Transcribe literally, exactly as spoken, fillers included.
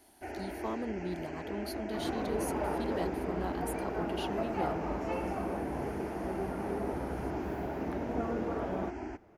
Die-Formen wie Ladungsunterschiede sind viel wertvoller als chaotische wie Wärme.